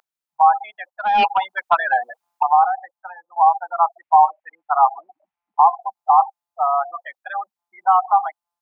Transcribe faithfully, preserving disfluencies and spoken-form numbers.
बाकी ट्रैक्टर है आप वहीं पे खड़े रह गए। हमारा ट्रैक्टर है जो वहाँ पे अगर आपकी पावर स्टीयरिंग खराब हुई, आपको साथ जो ट्रैक्टर है वो सीधा आपका